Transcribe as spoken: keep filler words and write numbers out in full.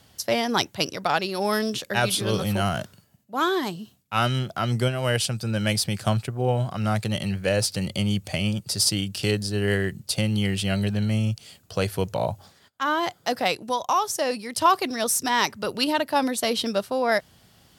fan? Like paint your body orange? Or absolutely you not. Why? I'm I'm going to wear something that makes me comfortable. I'm not going to invest in any paint to see kids that are ten years younger than me play football. I okay. Well, also, you're talking real smack, but we had a conversation before.